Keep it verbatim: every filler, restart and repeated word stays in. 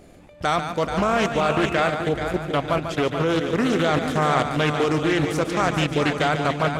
ตามกฎหมายว่าด้วยการควบคุมน้ำมันเชื้อเพลิงหรือราคาในบริเวณสถานีบริการน้ำมัน